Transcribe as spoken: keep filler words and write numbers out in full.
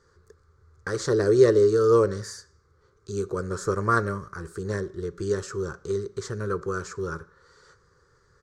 a ella la vida le dio dones y que cuando su hermano al final le pide ayuda, él, ella no lo puede ayudar.